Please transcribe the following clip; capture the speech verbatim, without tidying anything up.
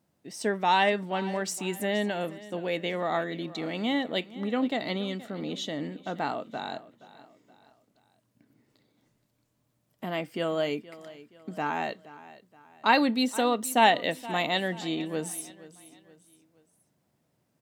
survive one more season of the way they were already doing it. Like, we don't get any information about that. And I feel like that I would be so upset if my energy was